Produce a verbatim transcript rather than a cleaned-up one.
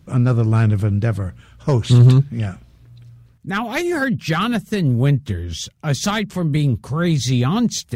Another Line of Endeavor host. Mm-hmm. Yeah. Now, I heard Jonathan Winters, aside from being crazy on stage,